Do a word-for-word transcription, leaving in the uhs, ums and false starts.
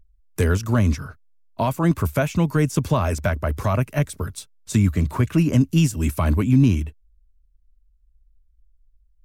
There's Grainger, offering professional-grade supplies backed by product experts so you can quickly and easily find what you need.